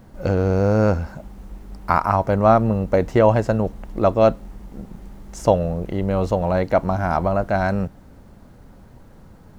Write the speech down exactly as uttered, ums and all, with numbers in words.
เอออ่ะเอาเป็นว่ามึงไปเที่ยวให้สนุกแล้วก็ส่งอีเมลส่งอะไรกลับมาหาบ้างละกัน